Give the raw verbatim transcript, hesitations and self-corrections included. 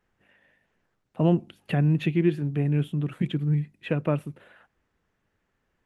Tamam, kendini çekebilirsin. Beğeniyorsundur. Vücudunu şey yaparsın.